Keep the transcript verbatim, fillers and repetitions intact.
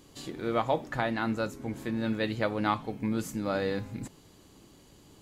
ich überhaupt keinen Ansatzpunkt finde, dann werde ich ja wohl nachgucken müssen, weil